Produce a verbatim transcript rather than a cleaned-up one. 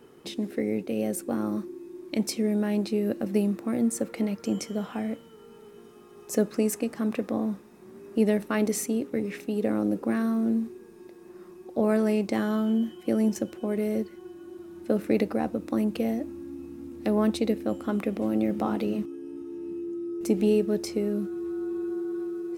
for your day as well, and to remind you of the importance of connecting to the heart. So please get comfortable. Either find a seat where your feet are on the ground, or lay down feeling supported. Feel free to grab a blanket. I want you to feel comfortable in your body, to be able to